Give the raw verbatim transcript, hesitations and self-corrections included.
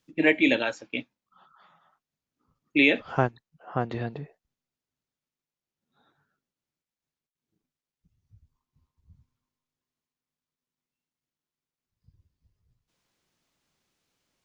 Security लगा सके। Clear? हाँ हाँ जी हाँ जी।